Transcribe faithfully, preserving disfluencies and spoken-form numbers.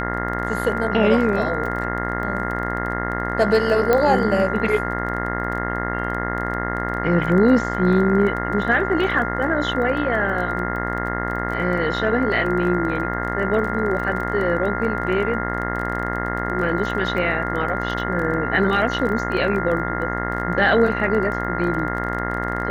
في سن المراهقة ايوه. أو آه. طب اللغة الروسية الروسي مش عارفة ليه حاساها شوية آه، شبه الألماني، يعني حاساه برضو حد راجل بارد وما عندوش مشاعر. معرفش آه، أنا معرفش روسي قوي برضو، بس ده أول حاجة جت في بالي.